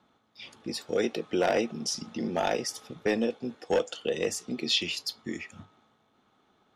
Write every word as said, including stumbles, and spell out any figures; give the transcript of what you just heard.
Bis heute bleiben sie die meistverwendeten Porträts in Geschichtsbüchern.